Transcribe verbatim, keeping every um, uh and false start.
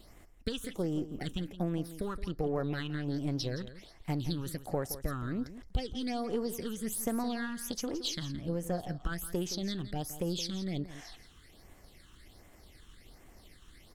Basically, I think only four people were minorly injured, and he was, of course, burned. But, you know, it was it was a similar situation. It was a, a bus station and a bus station, and